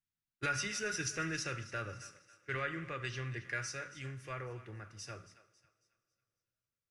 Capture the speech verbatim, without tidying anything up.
Las islas están deshabitadas, pero hay un pabellón de caza y un faro automatizado.